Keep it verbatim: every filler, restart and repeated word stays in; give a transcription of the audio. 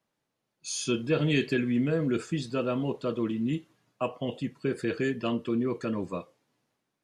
Ce dernier était lui-même le fils d'Adamo Tadolini, apprenti préféré d'Antonio Canova.